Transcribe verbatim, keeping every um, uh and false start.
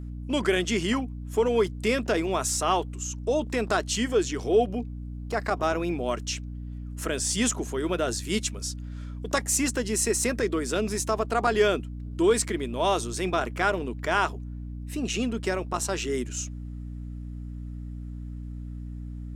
No Grande Rio, foram oitenta e um assaltos ou tentativas de roubo que acabaram em morte. Francisco foi uma das vítimas. O taxista de sessenta e dois anos estava trabalhando. Dois criminosos embarcaram no carro, fingindo que eram passageiros.